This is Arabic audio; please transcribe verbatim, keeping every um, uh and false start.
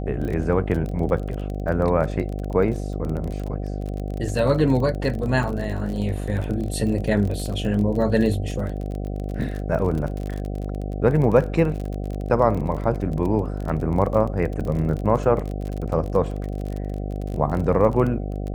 الزواج المبكر، هل هو شيء كويس ولا مش كويس؟ الزواج المبكر بمعنى يعني في حدود سن كام؟ بس عشان الموضوع ده نسبي شوية. لا أقول لك، الزواج المبكر طبعا مرحلة البلوغ عند المرأة هي بتبقى من اتناشر ل تلتاشر، وعند الرجل